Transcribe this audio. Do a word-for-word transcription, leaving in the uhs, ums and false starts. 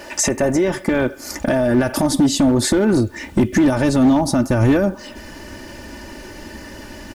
C'est-à-dire que euh, la transmission osseuse et puis la résonance intérieure.